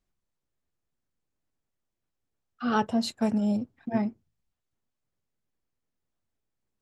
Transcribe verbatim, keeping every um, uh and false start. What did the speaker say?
ああ、確かに。はい。